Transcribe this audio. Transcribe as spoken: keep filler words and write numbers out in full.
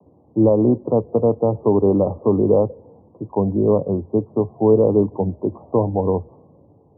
La letra trata sobre la soledad que conlleva el sexo fuera del contexto amoroso.